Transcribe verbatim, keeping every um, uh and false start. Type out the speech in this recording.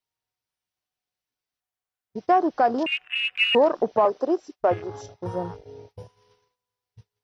Виталий Калинин, ссор упал тридцать погибших уже.